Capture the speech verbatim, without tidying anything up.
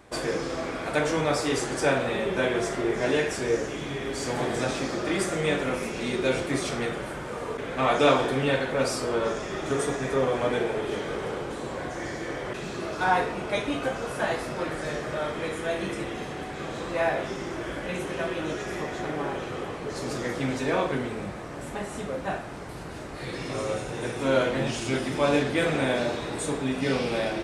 А также у нас есть специальные дайверские коллекции с защитой триста метров и даже тысяча метров. А, да, вот у меня как раз трехсотметровая модель. А какие корпуса использует производитель для изготовления песочного? В смысле, какие материалы применены? Спасибо, да. Это, конечно же, гипоаллергенная, высоколегированная